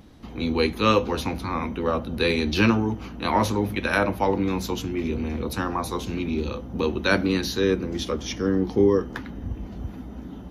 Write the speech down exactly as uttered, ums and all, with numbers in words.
when you wake up or sometime throughout the day in general. And also don't forget to add and follow me on social media, man. Go turn my social media up. But with that being said, let me start the screen record.